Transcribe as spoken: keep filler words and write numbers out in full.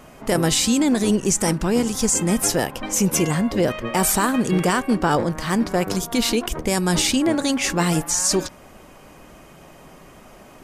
Der Maschinenring ist ein bäuerliches Netzwerk. Sind Sie Landwirt, erfahren im Gartenbau und handwerklich geschickt? Der Maschinenring Schweiz sucht